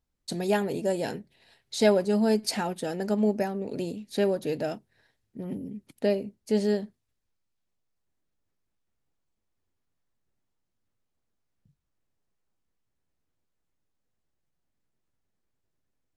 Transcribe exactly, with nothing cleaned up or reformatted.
怎么样的一个人，所以我就会朝着那个目标努力。所以我觉得，嗯，对，就是